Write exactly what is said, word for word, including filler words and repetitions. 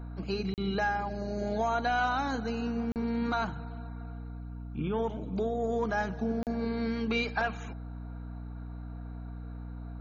إلا ولا ذمة يرضونكم بأفواههم